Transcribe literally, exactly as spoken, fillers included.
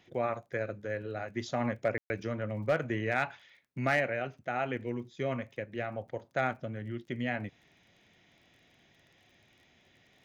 quarter del, di Sony per la regione Lombardia, ma in realtà l'evoluzione che abbiamo portato negli ultimi anni